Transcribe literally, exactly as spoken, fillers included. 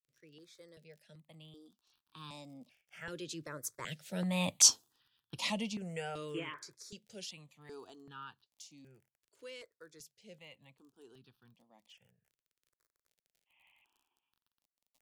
creation of your company, and how did you bounce back from it? Like, how did you know yeah. to keep pushing through and not to quit or just pivot in a completely different direction?